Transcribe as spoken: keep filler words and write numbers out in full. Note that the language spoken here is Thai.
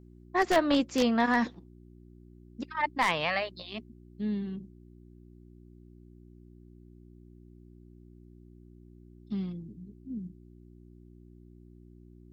น่าจะมีจริงนะคะญาติไหนอะไรอย่างงี้อืมอืม